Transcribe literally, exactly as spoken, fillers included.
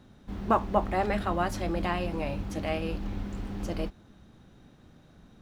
บอกบอกได้ไหมคะว่าใช้ไม่ได้ยังไงจะได้จะได้